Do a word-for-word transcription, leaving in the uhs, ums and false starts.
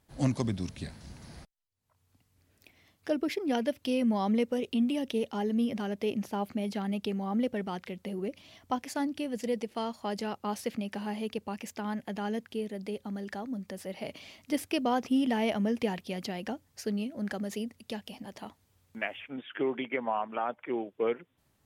उनको भी दूर किया। कुलभूषण यादव के मामले पर इंडिया के आलमी अदालत इंसाफ में जाने के मामले पर बात करते हुए पाकिस्तान के वज़ीर दिफा ख्वाजा आसिफ ने कहा है कि पाकिस्तान अदालत के रद्द अमल का मुंतज़िर है, जिसके बाद ही लाए अमल तैयार किया जाएगा। सुनिए उनका मज़ीद क्या कहना था। नेशनल सिक्योरिटी के मामलात के ऊपर